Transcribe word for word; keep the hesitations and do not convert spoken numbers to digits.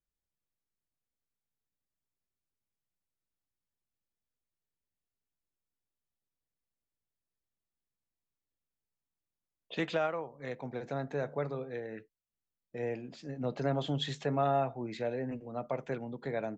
Sí, claro, eh, completamente de acuerdo. Eh, el- no tenemos un sistema judicial en ninguna parte del mundo que